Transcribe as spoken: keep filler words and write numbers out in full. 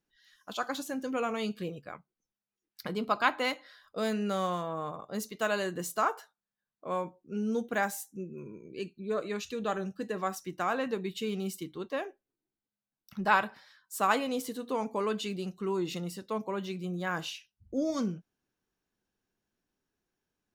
Așa că așa se întâmplă la noi în clinică. Din păcate, în, în spitalele de stat, nu prea, eu, eu știu doar în câteva spitale, de obicei în institute, dar să ai în Institutul Oncologic din Cluj, în Institutul Oncologic din Iași, un